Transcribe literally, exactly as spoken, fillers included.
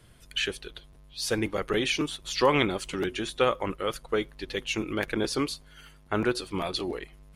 shifted, sending vibrations strong enough to register on earthquake detection mechanisms hundreds of miles away.